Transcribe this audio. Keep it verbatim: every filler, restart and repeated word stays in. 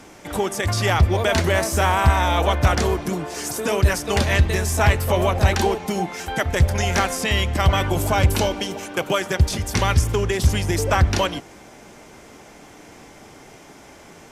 Cortex, yeah, what be breast, ah, what I don't do. Still, there's no end in sight for what I go through. Kept a clean heart saying, come and go fight for me. The boys, them cheats, man, still they streets, they stack money.